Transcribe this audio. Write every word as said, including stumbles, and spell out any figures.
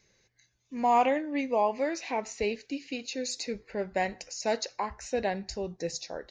Modern revolvers have safety features to prevent such accidental discharges.